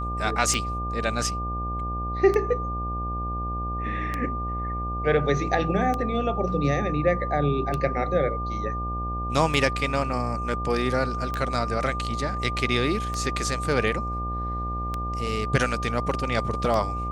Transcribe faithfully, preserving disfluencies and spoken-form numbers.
Así, eran así. Pero pues sí, ¿alguna vez has tenido la oportunidad de venir a- al, al carnaval de Barranquilla? No, mira que no, no, no he podido ir al, al carnaval de Barranquilla. He querido ir, sé que es en febrero, eh, pero no he tenido la oportunidad por trabajo.